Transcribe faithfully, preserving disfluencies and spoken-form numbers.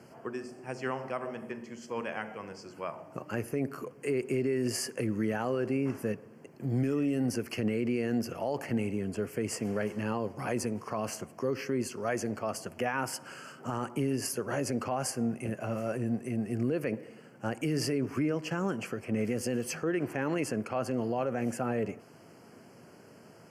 Or does, has your own government been too slow to act on this as well? I think it is a reality that millions of Canadians, all Canadians are facing right now, rising cost of groceries, rising cost of gas, uh, is the rising cost in, in, uh, in, in, in living uh, is a real challenge for Canadians, and it's hurting families and causing a lot of anxiety.